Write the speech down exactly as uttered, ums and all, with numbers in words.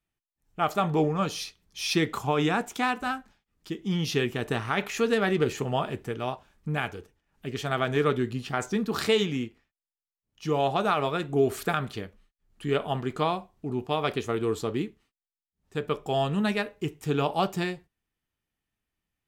رفتن به اونا شکایت کردن که این شرکت هک شده ولی به شما اطلاع نداده. اگه شنونده رادیو گیک هستین تو خیلی جاها در واقع گفتم که توی آمریکا، اروپا و کشورهای دورسابی طبق قانون اگر اطلاعات